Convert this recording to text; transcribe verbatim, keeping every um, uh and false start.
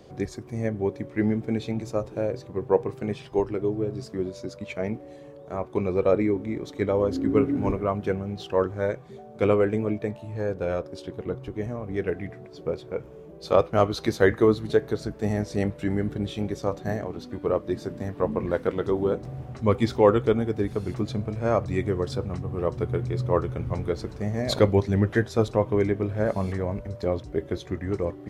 देख सकते हैं बहुत ही प्रीमियम फिनिशिंग के साथ है। इसके ऊपर प्रॉपर फिनिश कोट लगा हुआ है जिसकी वजह से इसकी शाइन आपको नज़र आ रही होगी। उसके अलावा इसके ऊपर मोनोग्राम जेन्युइन इंस्टॉल्ड है, गला वेल्डिंग वाली टंकी है, दायात के स्टिकर लग चुके हैं और ये रेडी टू डिस्पैच है। साथ में आप इसके साइड कवर्स भी चेक कर सकते हैं, सेम प्रीमियम फिनिशिंग के साथ हैं और इसके ऊपर आप देख सकते हैं प्रॉपर लैकर लगा हुआ है। बाकी इसको ऑर्डर करने का तरीका बिल्कुल सिंपल है, आप दिए गए व्हाट्सएप नंबर पर रब्ता करके इसका ऑर्डर कंफर्म कर सकते हैं। इसका बहुत लिमिटेड सा स्टॉक अवेलेबल है, only on Imtiaz baker studio dot